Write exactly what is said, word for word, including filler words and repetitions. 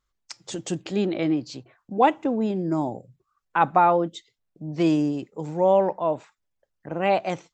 to, to clean energy. What do we know about the role of rare earth